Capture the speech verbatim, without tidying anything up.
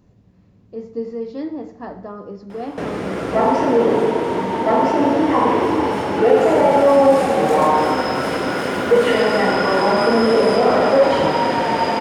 Its decision has cut down its warehouses.